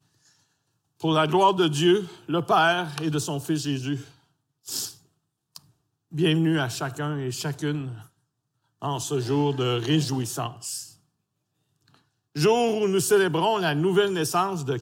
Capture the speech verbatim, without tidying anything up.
Pour la gloire de Dieu, le Père et de son Fils Jésus. Bienvenue à chacun et chacune en ce jour de réjouissance. Jour où nous célébrons la nouvelle naissance de